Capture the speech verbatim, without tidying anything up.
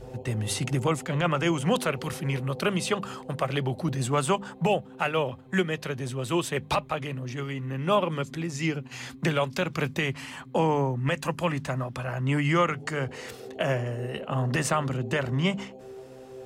Des musiques de Wolfgang Amadeus Mozart. Pour finir notre émission, on parlait beaucoup des oiseaux. Bon, alors, le maître des oiseaux, c'est Papageno. J'ai eu un énorme plaisir de l'interpréter au Metropolitan Opera à New York euh, en décembre dernier.